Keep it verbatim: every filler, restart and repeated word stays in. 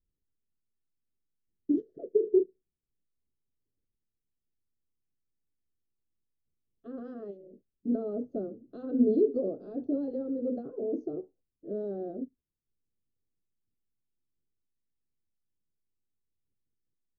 Ai, nossa, amigo? Aquilo ali é um amigo da onça. Ah,